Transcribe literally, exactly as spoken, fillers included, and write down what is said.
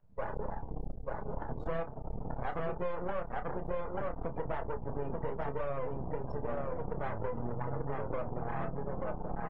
Yeah, yeah, yeah, yeah. So, have a good day at work. Have a good day at work. Think about what you're doing day to day, day to day. Think about what you want to do, what you have.